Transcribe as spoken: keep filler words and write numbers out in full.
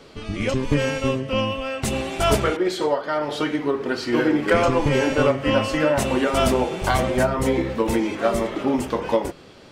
Yo quiero todo el mundo. Con permiso, acá no soy Kiko el presidente. Dominicano, mi gente latina, sigan apoyando a Miami Dominicano punto com.